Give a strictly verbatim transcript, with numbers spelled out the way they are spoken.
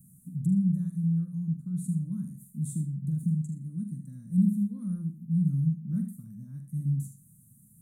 doing that in your own personal life. You should definitely take a look at that. And if you are, you know, rectify that and